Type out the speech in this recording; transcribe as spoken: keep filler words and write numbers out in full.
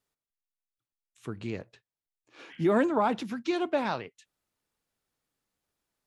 forget. You earn the right to forget about it.